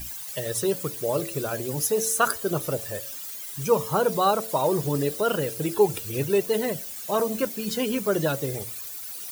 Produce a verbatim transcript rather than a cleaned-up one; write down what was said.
ऐसे फुटबॉल खिलाड़ियों से सख्त नफरत है जो हर बार फाउल होने पर रेफरी को घेर लेते हैं और उनके पीछे ही पड़ जाते हैं।